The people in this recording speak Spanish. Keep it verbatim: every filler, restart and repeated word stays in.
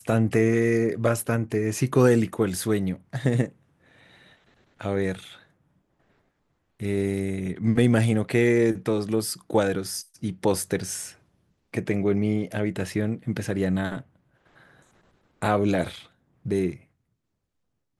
Bastante, bastante psicodélico el sueño. A ver, eh, me imagino que todos los cuadros y pósters que tengo en mi habitación empezarían a, a hablar de